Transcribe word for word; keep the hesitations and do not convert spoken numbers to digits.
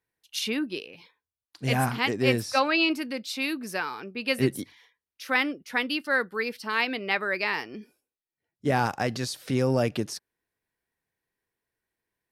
chuggy. Yeah, it's, it it's is. going into the chug zone because it's it, trend trendy for a brief time and never again. Yeah, I just feel like it's